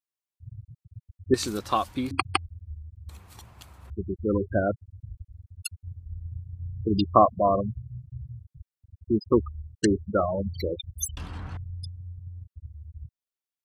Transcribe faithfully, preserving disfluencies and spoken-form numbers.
This is the top piece with this little tab. It'll be top bottom. It's still face down, so